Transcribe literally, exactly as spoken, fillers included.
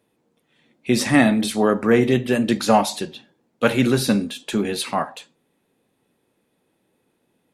His hands were abraded and exhausted, but he listened to his heart.